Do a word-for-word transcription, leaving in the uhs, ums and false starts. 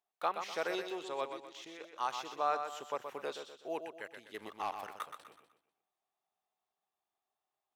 کم شرائط و ضوابط چھِ آشِرواد سُپر فوڈس اوٹ پٮ۪ٹھ ییٚمہِ آفر خٲطرٕ؟